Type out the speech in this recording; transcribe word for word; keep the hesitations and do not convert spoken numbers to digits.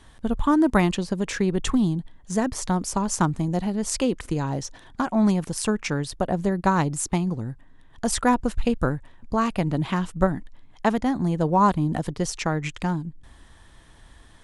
But upon the branches of a tree between, Zeb Stump saw something that had escaped the eyes not only of the searchers but of their guide Spangler. A scrap of paper, blackened and half burnt, evidently the wadding of a discharged gun.